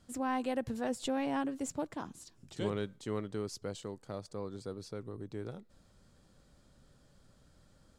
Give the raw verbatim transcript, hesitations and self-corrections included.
That's why I get a perverse joy out of this podcast. Do you want to do you want to do a special Castologist episode where we do that?